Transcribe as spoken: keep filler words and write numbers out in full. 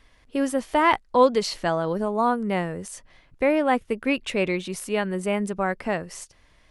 He was a fat, oldish fellow with a long nose, very like the Greek traders you see on the Zanzibar coast.